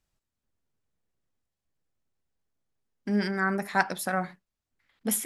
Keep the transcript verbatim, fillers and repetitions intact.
م- م، عندك حق بصراحة. بس